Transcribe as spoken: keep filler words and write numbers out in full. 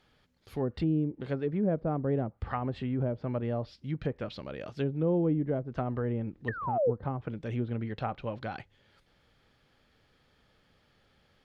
for a team, because if you have Tom Brady, I promise you, you have somebody else. You picked up somebody else. There's no way you drafted Tom Brady and was con- were confident that he was going to be your top twelve guy.